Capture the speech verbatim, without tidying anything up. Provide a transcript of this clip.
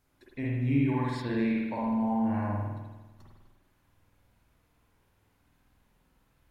in New York City on Long Island.